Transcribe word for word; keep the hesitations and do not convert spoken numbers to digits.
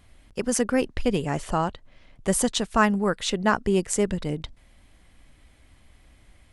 It was a great pity, I thought, that such a fine work should not be exhibited.